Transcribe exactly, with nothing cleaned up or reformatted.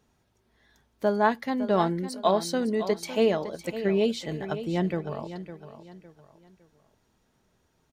The Lacandons also knew the tale of the creation of the underworld.